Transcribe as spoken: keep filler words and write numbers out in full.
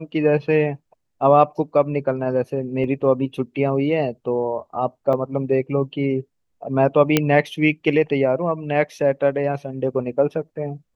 कि जैसे अब आपको कब निकलना है। जैसे मेरी तो अभी छुट्टियां हुई है, तो आपका मतलब देख लो कि मैं तो अभी नेक्स्ट वीक के लिए तैयार हूँ। अब नेक्स्ट सैटरडे या संडे को निकल सकते हैं।